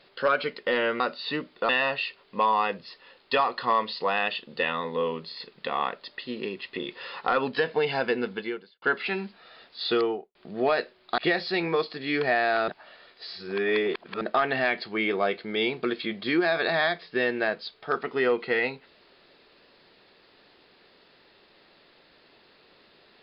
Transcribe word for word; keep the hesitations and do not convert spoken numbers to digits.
Project M dot smash mods dot com slash downloads dot P H P. I will definitely have it in the video description. So what I'm guessing most of you have the an unhacked Wii like me, but if you do have it hacked, then that's perfectly okay.